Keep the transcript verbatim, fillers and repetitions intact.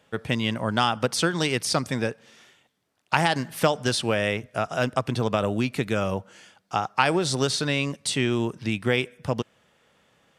opinion or not, but certainly it's something that I hadn't felt this way uh, up until about a week ago. Uh, I was listening to the great public